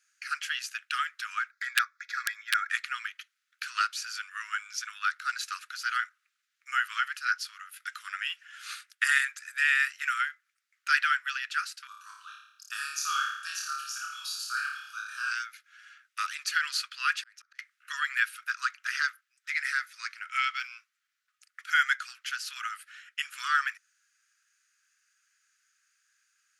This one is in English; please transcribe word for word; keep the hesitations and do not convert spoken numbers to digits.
countries that don't do it end up becoming, you know, economic collapses and ruins and all that kind of stuff because they don't move over to that sort of economy, and they're, you know, they don't really adjust to it. And so these countries that are more sustainable, that have uh, internal supply chains, growing their that like they have, they're going to have like an urban permaculture sort of environment.